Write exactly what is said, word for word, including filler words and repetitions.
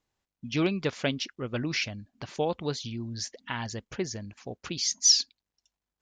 During the French Revolution, the fort was used as a prison for priests.